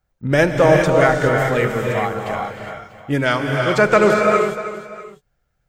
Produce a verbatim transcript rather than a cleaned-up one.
menthol tobacco flavored vodka, you know, which I thought was